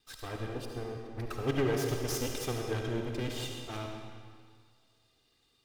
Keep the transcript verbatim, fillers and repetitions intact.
weil du nicht einen, einen Groll-Wrestler besiegt, sondern der du wirklich ähm,